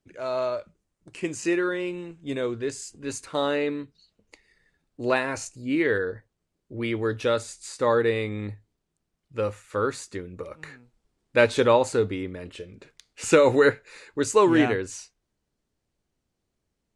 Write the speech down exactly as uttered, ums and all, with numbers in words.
uh, considering, you know, this this time last year, we were just starting the first Dune book. Mm. That should also be mentioned. So we're we're slow yeah. readers.